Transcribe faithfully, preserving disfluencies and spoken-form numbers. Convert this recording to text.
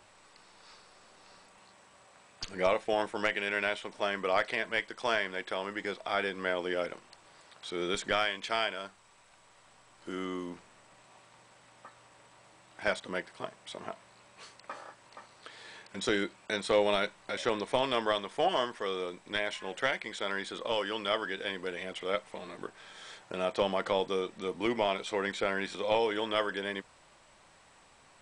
I got a form for making an international claim, but I can't make the claim, they tell me, because I didn't mail the item. So this guy in China who has to make the claim somehow. And so, and so when I, I show him the phone number on the form for the National Tracking Center, he says, oh, you'll never get anybody to answer that phone number. And I told him I called the, the Blue Bonnet Sorting Center, and he says, oh, you'll never get any